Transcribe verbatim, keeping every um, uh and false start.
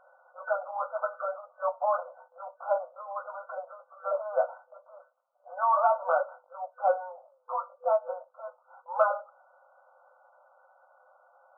You can do whatever you can do to your body. You can do whatever you can do to your ear. It is your right man. You can go to church and teach man.